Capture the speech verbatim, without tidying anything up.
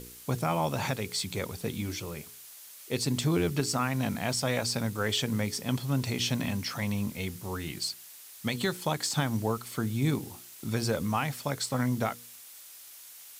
without all the headaches you get with it usually. Its intuitive design and S I S integration makes implementation and training a breeze. Make your flex time work for you. Visit my flex learning dot com.